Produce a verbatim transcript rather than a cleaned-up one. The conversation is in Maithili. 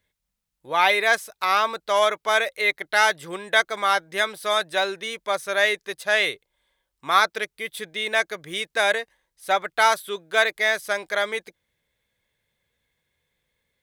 वायरस आमतौरपर एकटा झुण्डक माध्यमसँ जल्दी पसरैत छै, मात्र किछु दिनक भीतर सबटा सुग्गरकेँ सङ्क्रमित कऽ सकैत छै।